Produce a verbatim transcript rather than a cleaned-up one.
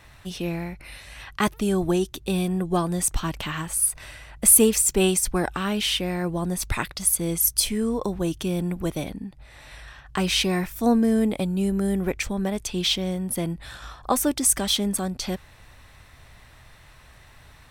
Here at the Awake In Wellness Podcast, a safe space where I share wellness practices to awaken within. I share full moon and new moon ritual meditations and also discussions on tips